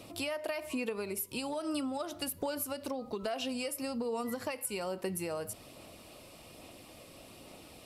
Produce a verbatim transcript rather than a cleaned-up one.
атрофировались, и он не может использовать руку, даже если бы он захотел это делать.